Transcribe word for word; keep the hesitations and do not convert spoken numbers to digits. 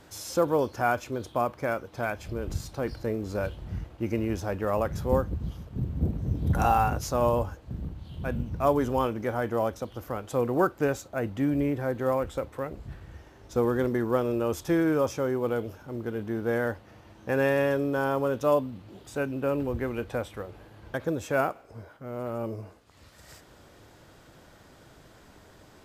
Several attachments, Bobcat attachments, type things that you can use hydraulics for. Uh, so I always wanted to get hydraulics up the front. So to work this, I do need hydraulics up front. So we're going to be running those too. I'll show you what I'm, I'm going to do there. And then uh, when it's all said and done, we'll give it a test run. Back in the shop. Um,